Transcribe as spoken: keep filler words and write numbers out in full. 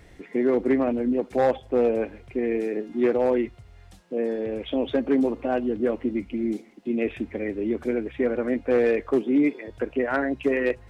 Scrivevo prima nel mio post che gli eroi eh, sono sempre immortali agli occhi di chi in essi crede. Io credo che sia veramente così, perché anche